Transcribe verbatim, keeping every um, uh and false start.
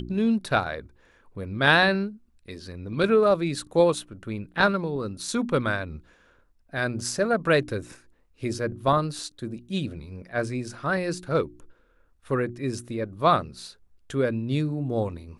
noontide, when man is in the middle of his course between animal and Superman, and celebrateth his advance to the evening as his highest hope, for it is the advance to a new morning.